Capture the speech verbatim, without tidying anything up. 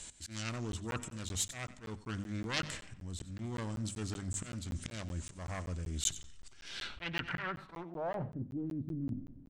Louisiana was working as a stockbroker in New York and was in New Orleans visiting friends and family for the holidays. Under current state law, employees in